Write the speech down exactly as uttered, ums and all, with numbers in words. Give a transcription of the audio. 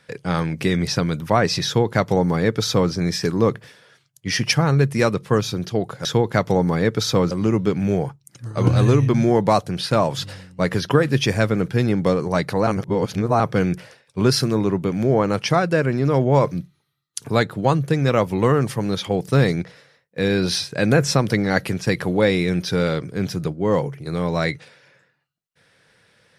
um, gave me some advice. He saw a couple of my episodes and he said, look, you should try and let the other person talk. I saw a couple of my episodes a little bit more. Right. A, a little bit more about themselves. Like, it's great that you have an opinion, but like allow them to go up and listen a little bit more. And I tried that, and you know what? Like, one thing that I've learned from this whole thing is, and that's something I can take away into into the world, you know, like